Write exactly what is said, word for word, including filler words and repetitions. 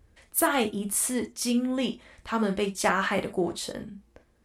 再一次经历他们被加害的过程。